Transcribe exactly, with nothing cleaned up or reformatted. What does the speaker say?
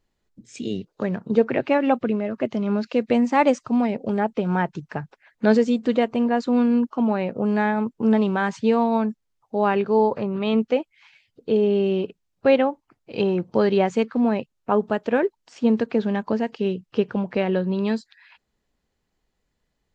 Sí, bueno, yo creo que lo primero que tenemos que pensar es como de una temática. No sé si tú ya tengas un como de una, una animación o algo en mente, eh, pero eh, podría ser como de Paw Patrol. Siento que es una cosa que, que como que a los niños